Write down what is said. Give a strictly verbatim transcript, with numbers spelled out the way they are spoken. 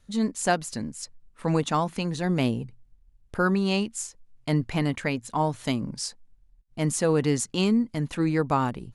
substance from which all things are made, permeates and penetrates all things, and so it is in and through your body.